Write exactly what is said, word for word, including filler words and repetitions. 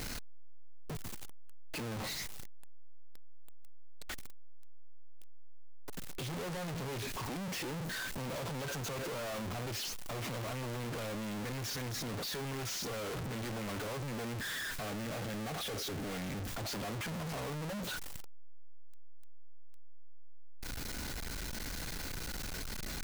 Genau. Ich würde eher sagen, tatsächlich Grünthemen und auch in letzter Zeit ähm, habe ich, hab ich mir auch angewöhnt, ähm, wenn, es, wenn es eine Option ist, äh, wenn ich mal draußen bin, äh, mir auch einen Matcha zu holen. Hast du damit schon Erfahrung gemacht?